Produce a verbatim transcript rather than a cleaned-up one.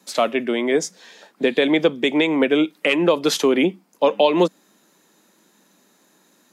started doing is they tell me the beginning, middle, end of the story, or almost